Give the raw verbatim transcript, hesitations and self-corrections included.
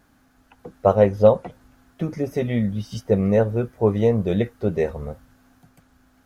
Par exemple, toutes les cellules du système nerveux proviennent de l'ectoderme.